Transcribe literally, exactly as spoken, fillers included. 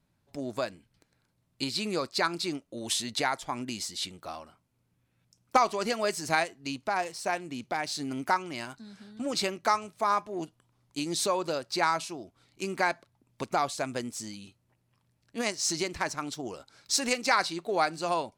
部分已经有将近五十家创历史新高了。到昨天为止才礼拜三、礼拜四两天而已、嗯、目前刚发布营收的家数应该不到三分之一，因为时间太仓促了。四天假期过完之后，